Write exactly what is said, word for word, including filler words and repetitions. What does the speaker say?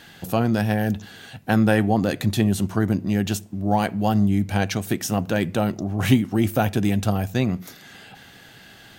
phone they had, and they want that continuous improvement. You know, just write one new patch or fix an update. Don't re- refactor the entire thing.